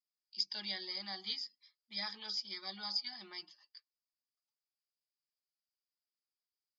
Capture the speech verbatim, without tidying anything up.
Historian lehen aldiz, diagnosi-ebaluazio emaitzak.